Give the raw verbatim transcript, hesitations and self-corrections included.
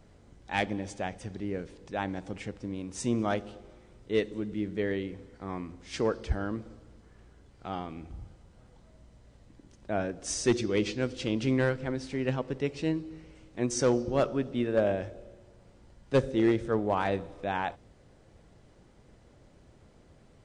agonist activity of dimethyltryptamine seemed like it would be very um, short-term um, uh, situation of changing neurochemistry to help addiction. And so what would be the, the theory for why that